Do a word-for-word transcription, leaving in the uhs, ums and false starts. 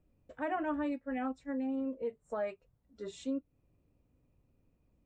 I don't know how you pronounce her name. It's like Deshinka.